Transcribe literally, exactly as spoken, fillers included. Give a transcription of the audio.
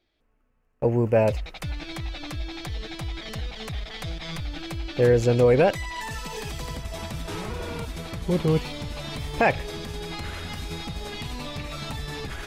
A Woobat. There is a Noibat. Woot woot. Peck.